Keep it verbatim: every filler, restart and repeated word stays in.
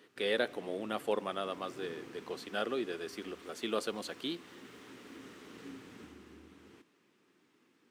que era como una forma nada más de, de cocinarlo y de decirlo, pues así lo hacemos aquí.